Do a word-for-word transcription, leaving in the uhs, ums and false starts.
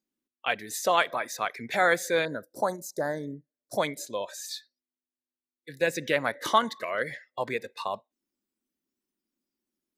I do site-by-site comparison of points gained, points lost. If there's a game I can't go, I'll be at the pub.